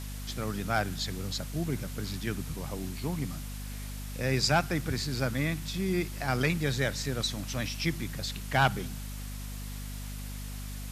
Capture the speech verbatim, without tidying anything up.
extraordinário de segurança pública, presidido pelo Raul Jungmann, é exata e precisamente, além de exercer as funções típicas que cabem